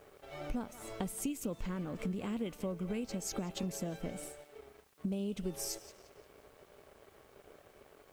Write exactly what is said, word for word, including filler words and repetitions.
Plus, a seesaw panel can be added for a greater scratching surface. Made with